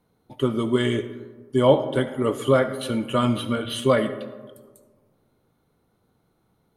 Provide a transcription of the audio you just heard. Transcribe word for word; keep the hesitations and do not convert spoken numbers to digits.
to the way the optic reflects and transmits light.